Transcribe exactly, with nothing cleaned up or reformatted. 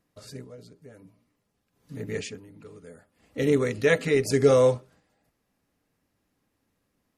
Let's see, what has it been? Maybe I shouldn't even go there. Anyway, decades ago,